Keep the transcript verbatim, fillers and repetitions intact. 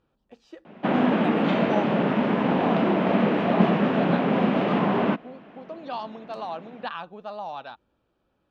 ไอ้เชี่ยกูกูต้องยอมมึงตลอดมึงด่ากูตลอดอ่ะ